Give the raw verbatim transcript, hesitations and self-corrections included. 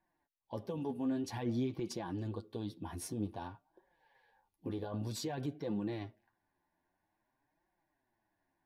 어떤 부분은 잘 이해되지 않는 것도 많습니다. 우리가 무지하기 때문에